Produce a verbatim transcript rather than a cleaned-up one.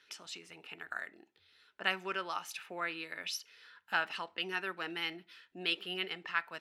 until she's in kindergarten. But I would have lost four years of helping other women, making an impact with